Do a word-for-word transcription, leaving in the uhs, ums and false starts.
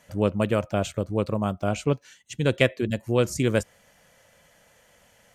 Volt magyar társulat, volt román társulat, és mind a kettőnek volt szilveszter